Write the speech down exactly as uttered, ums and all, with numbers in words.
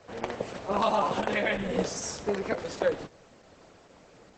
Oh, there it is. There's a couple of straight.